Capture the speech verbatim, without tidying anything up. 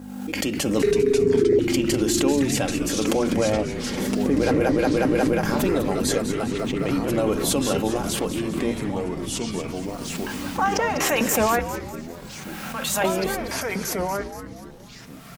addicted to the addicted to the storytelling to the point where we're having a long-term relationship, even though at some level that's what you did. At some level that's what. I don't think so. I, much as I used to think so. I.